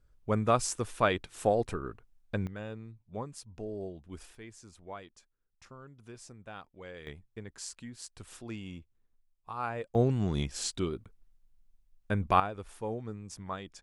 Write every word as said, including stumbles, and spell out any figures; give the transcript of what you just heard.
When thus the fight faltered, and men, once bold with faces white, turned this and that way in excuse to flee, I only stood, and by the foeman's might